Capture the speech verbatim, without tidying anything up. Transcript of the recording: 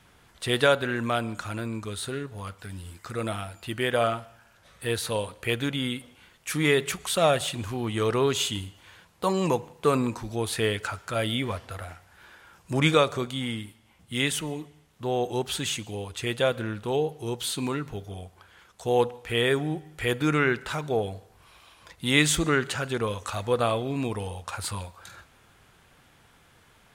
제자들만 가는 것을 보았더니 그러나 디베라에서 배들이 주의 축사하신 후 여럿이 떡 먹던 그곳에 가까이 왔더라. 무리가 거기 예수도 없으시고 제자들도 없음을 보고 곧 배우, 배들을 타고 예수를 찾으러 가버나움으로 가서